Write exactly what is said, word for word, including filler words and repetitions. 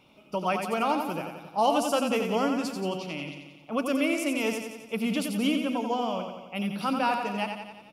The lights went on for them. All of a sudden, they learned this rule change. And what's amazing is, if you just leave them alone and you come back the next